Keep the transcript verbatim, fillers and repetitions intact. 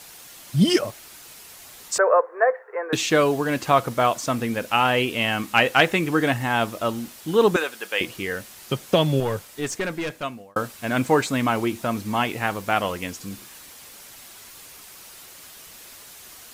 Yeah. So up next in the show, we're going to talk about something that I am... I, I think we're going to have a little bit of a debate here. The thumb war. It's going to be a thumb war. And unfortunately, my weak thumbs might have a battle against them.